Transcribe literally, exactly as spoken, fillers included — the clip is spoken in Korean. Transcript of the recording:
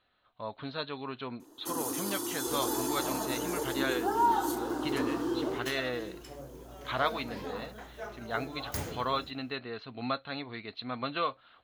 어, 군사적으로 좀 서로 협력해서 동북아 정세에 힘을 발휘하기를 지금 바래, 바라고 있는데 지금 양국이 자꾸 벌어지는 데 대해서 못마땅해 보이겠지만 먼저